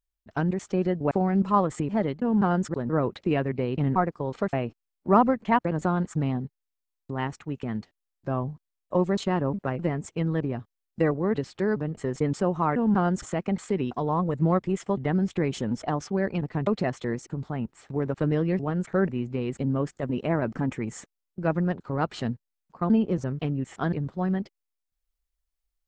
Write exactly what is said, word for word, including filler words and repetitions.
Understated foreign policy headed Oman Zerlin wrote the other day in an article for A. Robert Cap Renaissance Man. Last weekend, though, overshadowed by events in Libya, there were disturbances in Sohar, Oman's second city, along with more peaceful demonstrations elsewhere in the country. Protesters' complaints were the familiar ones heard these days in most of the Arab countries: government corruption, cronyism and youth unemployment.